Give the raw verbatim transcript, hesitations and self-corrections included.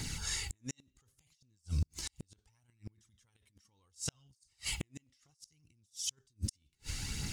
And then perfectionism is a pattern in which we try to control ourselves. And then trusting in certainty.